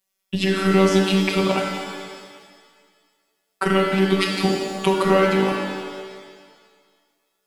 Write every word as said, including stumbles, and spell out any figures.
Їх гра закінчена. Краплі дощу до краю.